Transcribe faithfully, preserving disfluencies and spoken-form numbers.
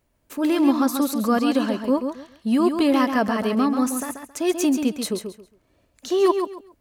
आफूले महसुस गरिरहेको यो पीडाका बारेमा म साँच्चै चिन्तित छु। के यो